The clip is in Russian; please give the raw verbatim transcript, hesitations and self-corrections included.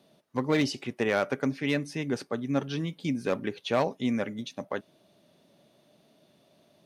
Во главе секретариата Конференции господин Орджоникидзе облегчал и энергично поддерживал.